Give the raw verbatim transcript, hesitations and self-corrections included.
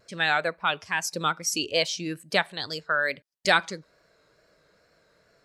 to my other podcast, Democracy-ish, you've definitely heard Doctor